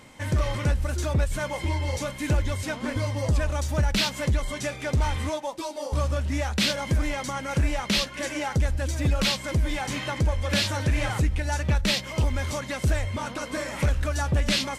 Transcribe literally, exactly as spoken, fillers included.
Con el fresco me cebo, su estilo yo siempre cierra fuera casa, yo soy el que más robo. Todo el día, tierra fría, mano arriba, porquería, que este estilo no se fía, ni tampoco le saldría. Así que lárgate, o mejor ya sé, mátate. Fresco late y el más